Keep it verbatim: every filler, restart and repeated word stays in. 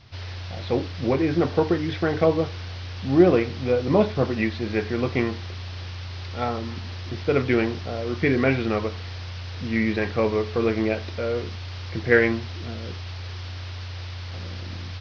Uh, so what is an appropriate use for ANCOVA? Really, the, the most appropriate use is if you're looking, um, instead of doing uh, repeated measures of ANOVA, you use ANCOVA for looking at uh, comparing uh,